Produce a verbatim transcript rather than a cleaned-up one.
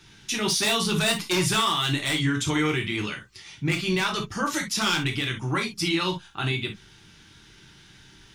Sales event is on at your Toyota dealer, making now the perfect time to get a great deal on a